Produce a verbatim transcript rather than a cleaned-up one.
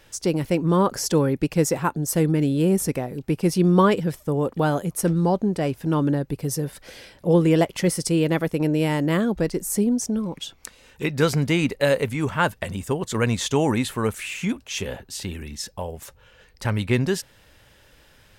I think, Mark's story, because it happened so many years ago, because you might have thought, well, it's a modern day phenomena because of all the electricity and everything in the air now, but it seems not. It does indeed. Uh, if you have any thoughts or any stories for a future series of Tammy Ginders,